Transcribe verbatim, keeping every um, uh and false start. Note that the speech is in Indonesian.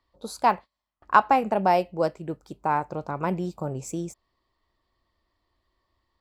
memutuskan apa yang terbaik buat hidup kita, terutama di kondisi